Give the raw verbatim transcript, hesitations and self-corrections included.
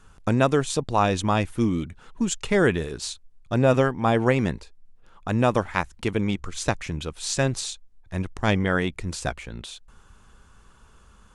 Another supplies my food, whose care it is. Another my raiment. Another hath given me perceptions of sense and primary conceptions.